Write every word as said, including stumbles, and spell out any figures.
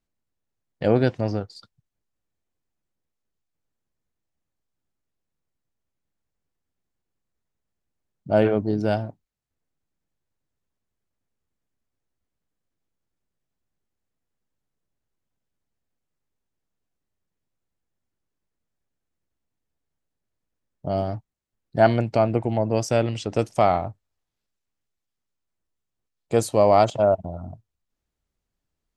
هي وجهة نظر. ايوه بيزهق. اه يا عم انتوا عندكم موضوع سهل، مش هتدفع كسوة وعشاء.